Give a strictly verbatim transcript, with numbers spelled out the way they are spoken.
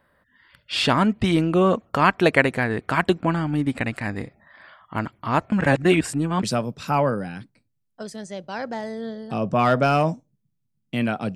சாந்தி எங்கோ காட்டில் கிடைக்காது, காட்டுக்கு போனால் அமைதி கிடைக்காது. ஆனால் ஆத்ம ஹிருதய யோசனை. Yourself a power rack. I was going to say barbell. A barbell and a, a